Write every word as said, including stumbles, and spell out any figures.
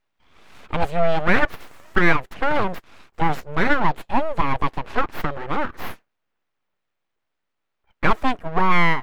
And if you imagine five kids, there's knowledge in there that can help someone else. I think where